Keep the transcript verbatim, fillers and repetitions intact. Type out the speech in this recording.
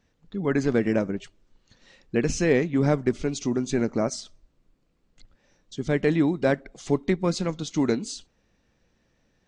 Okay, what is a weighted average? Let us say you have different students in a class. So if I tell you that forty percent of the students